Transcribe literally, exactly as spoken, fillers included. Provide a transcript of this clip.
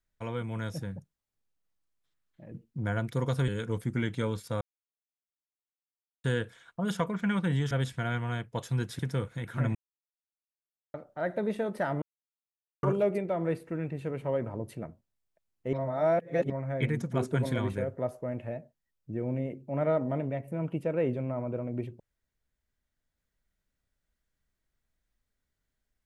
ভালোভাবে মনে আছে। ম্যাডাম তোর কথা, রফিকুলের কি অবস্থা? সে আমাদের সকল শ্রেণীর কথা জিজ্ঞেস বেশ ম্যাডামের মানে পছন্দের ছিল তো এই কারণে। হ্যাঁ, আর আরেকটা বিষয় হচ্ছে আমরা বললেও কিন্তু আমরা স্টুডেন্ট হিসেবে সবাই ভালো ছিলাম। এই আমার কাছে মনে হয় এটাই তো প্লাস পয়েন্ট গুরুত্বপূর্ণ ছিল আমাদের। বিষয়, প্লাস পয়েন্ট। হ্যাঁ, যে উনি ওনারা মানে ম্যাক্সিমাম টিচাররা এই জন্য আমাদের অনেক বেশি